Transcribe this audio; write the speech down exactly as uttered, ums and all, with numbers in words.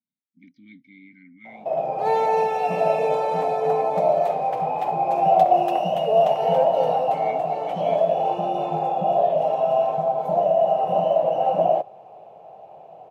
Yo tuve que ir al baño.